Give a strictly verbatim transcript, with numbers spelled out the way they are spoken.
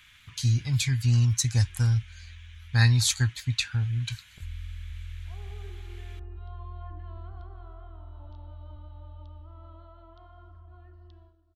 He intervened to get the manuscript returned.